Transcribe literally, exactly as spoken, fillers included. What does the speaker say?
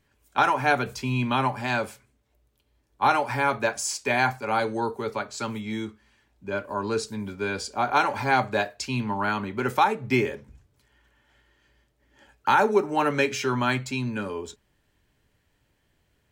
I don't have a team. I don't have, I don't have that staff that I work with like some of you that are listening to this. I, I don't have that team around me. But if I did, I would want to make sure my team knows